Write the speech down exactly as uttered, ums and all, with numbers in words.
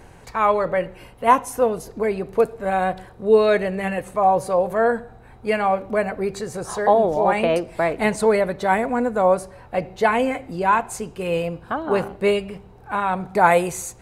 tower, but that's those where you put the wood and then it falls over, you know, when it reaches a certain oh, point. Okay, right. And so we have a giant one of those, a giant Yahtzee game ah. with big um, dice.